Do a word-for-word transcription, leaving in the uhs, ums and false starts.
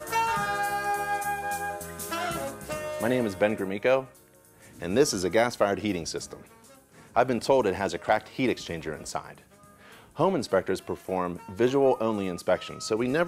My name is Ben Gromyko, and this is a gas-fired heating system. I've been told it has a cracked heat exchanger inside. Home inspectors perform visual-only inspections, so we never